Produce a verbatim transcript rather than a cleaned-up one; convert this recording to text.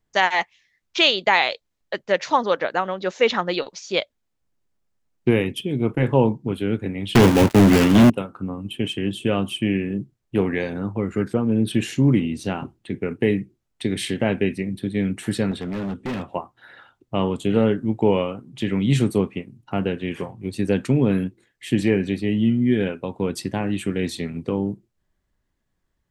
在这一代的创作者当中就非常的有限。对，这个背后我觉得肯定是有某种原因的，可能确实需要去有人或者说专门的去梳理一下这个背这个时代背景究竟出现了什么样的变化。啊、我觉得如果这种艺术作品，它的这种尤其在中文世界的这些音乐，包括其他的艺术类型都